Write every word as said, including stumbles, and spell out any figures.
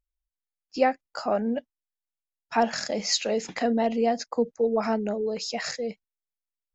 Diacon parchus roedd cymeriad cwbl wahanol o llechi.